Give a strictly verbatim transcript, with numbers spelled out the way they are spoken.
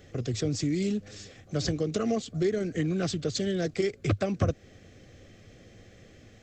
Protección Civil, nos encontramos, Vero, en, en una situación en la que están partiendo